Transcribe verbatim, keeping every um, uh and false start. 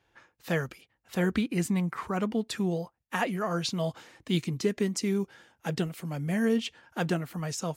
Therapy. Therapy is an incredible tool at your arsenal that you can dip into. I've done it for my marriage. I've done it for myself